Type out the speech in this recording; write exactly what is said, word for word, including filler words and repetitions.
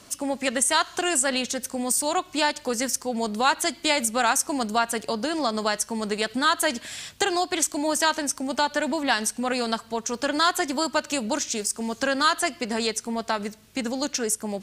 п'ятдесят три, Заліщицькому сорок п'ять, Козівському двадцять п'ять, Збаразькому двадцять один, Лановецькому дев'ятнадцять, Тернопільському, Осятинському та Теребовлянському районах по чотирнадцять випадків, Борщівському тринадцять, Підгаєцькому та Підволочиському